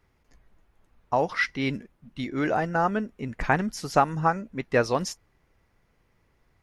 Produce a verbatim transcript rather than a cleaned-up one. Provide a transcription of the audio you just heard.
Auch stehen die Öleinnahmen in keinem Zusammenhang mit der sonst